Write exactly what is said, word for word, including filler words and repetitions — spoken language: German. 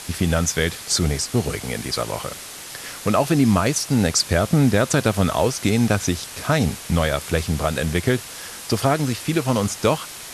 die Finanzwelt zunächst beruhigen in dieser Woche. Und auch wenn die meisten Experten derzeit davon ausgehen, dass sich kein neuer Flächenbrand entwickelt, so fragen sich viele von uns doch,